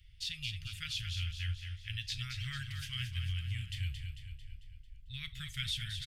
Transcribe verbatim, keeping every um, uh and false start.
Singing professors out there, and it's not hard to find them on YouTube. Law professors